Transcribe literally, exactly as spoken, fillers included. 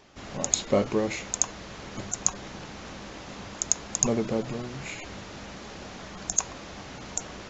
Oh, it's a bad brush. Another bad brush.